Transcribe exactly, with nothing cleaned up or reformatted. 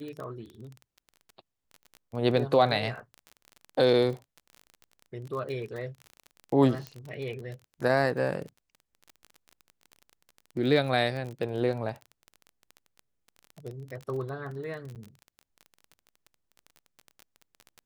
ที่เกาหลีมันจะเป็นตัวไหนเออเป็นตัวเอกเลยอุ้ยพระเอกเลยได้ได้อยู่เรื่องอะไรเพื่อนเป็นเรื่องอะไรเป็นการ์ตูนแล้วกันเรื่อง